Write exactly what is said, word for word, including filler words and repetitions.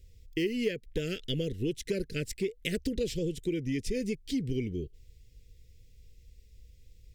এই অ্যাপটা আমার রোজকার কাজকে এতটা সহজ করে দিয়েছে যে কি বলবো।